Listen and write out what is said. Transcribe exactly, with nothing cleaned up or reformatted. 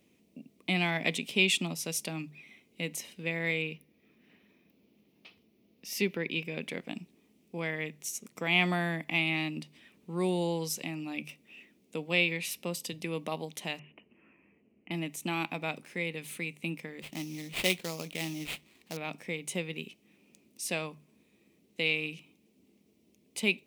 in our educational system, it's very super ego-driven, where it's grammar and rules and, like, the way you're supposed to do a bubble test. And it's not about creative free thinkers. And your sacral, again, is about creativity. So they take